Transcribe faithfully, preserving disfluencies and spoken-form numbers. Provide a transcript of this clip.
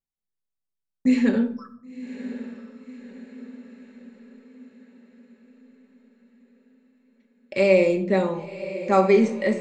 É, então, talvez